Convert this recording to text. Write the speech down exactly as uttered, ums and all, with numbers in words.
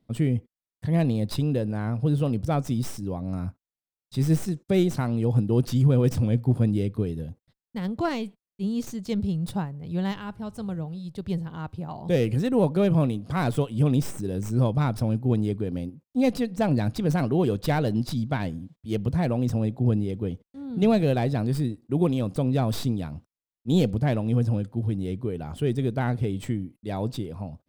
去看看你的亲人啊，或者说你不知道自己死亡啊，其实是非常有很多机会会成为孤魂野鬼的。难怪灵异事件频传呢，原来阿飘这么容易就变成阿飘。对，可是如果各位朋友你怕说以后你死了之后怕成为孤魂野鬼没，应该就这样讲，基本上如果有家人祭拜也不太容易成为孤魂野鬼、嗯、另外一个来讲就是如果你有宗教信仰你也不太容易会成为孤魂野鬼啦，所以这个大家可以去了解齁。